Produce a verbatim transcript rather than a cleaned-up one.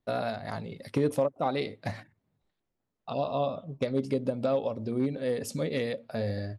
ده يعني اكيد اتفرجت عليه. اه اه جميل جدا بقى. واردوين آه اسمه ايه آه